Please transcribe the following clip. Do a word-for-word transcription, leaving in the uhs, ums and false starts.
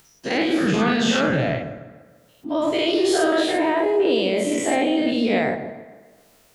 Thank you for joining the show today. Well, thank you so much for having me. It's exciting to be here.